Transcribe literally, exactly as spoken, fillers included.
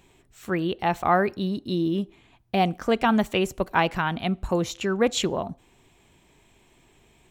free, F R E E, and click on the Facebook icon and post your ritual.